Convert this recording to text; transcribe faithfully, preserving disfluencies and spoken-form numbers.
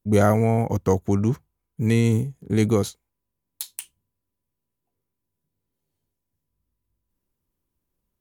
gbé àwọn ọ̀tọ̀kùlú ní Lagos.